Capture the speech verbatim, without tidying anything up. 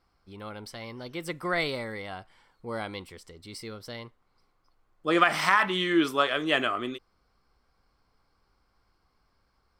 You know what I'm saying? Like, it's a gray area where I'm interested. Do you see what I'm saying? Like, if I had to use, like, I mean, yeah, no, I mean,